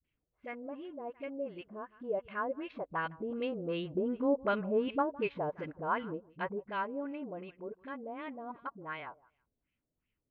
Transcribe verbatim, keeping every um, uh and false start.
सन्मही Nikon ने लिखा कि अठारहवीं शताब्दी में मेइडिंगो पम्हेइबा के शासनकाल में अधिकारियों ने मणिपुर का नया नाम अपनाया।